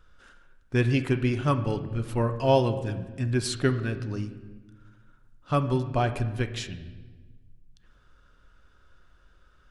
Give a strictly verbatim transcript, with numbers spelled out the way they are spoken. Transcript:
that he could be humbled before all of them indiscriminately, humbled by conviction.